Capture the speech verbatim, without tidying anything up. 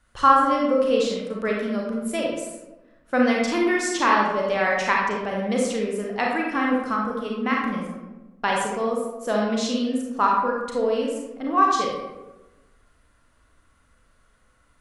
positive vocation for breaking open safes. From their tenderest childhood, they are attracted by the mysteries of every kind of complicated mechanism: bicycles, sewing machines, clockwork, toys, and watches.